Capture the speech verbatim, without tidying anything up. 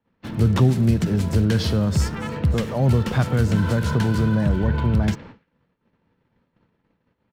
The goat meat is delicious. The, all the peppers and vegetables in there working nice.